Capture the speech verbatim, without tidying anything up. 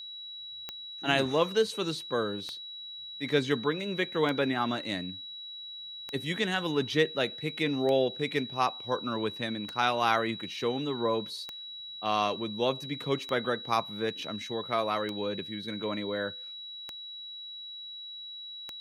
And I love this for the Spurs because you're bringing Victor Wembanyama in. If you can have a legit like pick and roll, pick and pop partner with him and Kyle Lowry, you could show him the ropes. Uh, would love to be coached by Greg Popovich. I'm sure Kyle Lowry would if he was going to go anywhere.